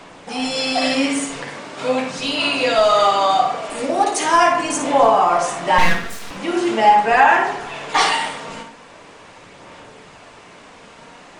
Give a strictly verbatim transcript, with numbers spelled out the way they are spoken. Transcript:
These, oh dear, what are these words then? Do you remember?